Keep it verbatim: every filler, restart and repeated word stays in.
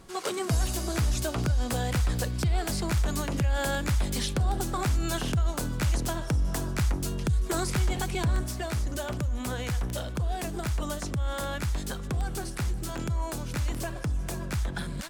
Мы поняла, что было, что говорить. Хотелось утонуть в драме, и чтобы он нашел переспать. Но среди океана слез всегда был маяк. Такой родной голос маме, набор простых, но нужных фраз. Она